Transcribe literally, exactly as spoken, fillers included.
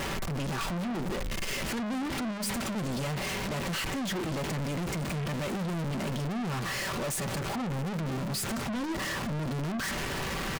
بلا حدود. فالبيوت المستقبلية لا تحتاج إلى تمريرات كهربائية من أجنوها، وستكون مدن المستقبل مدن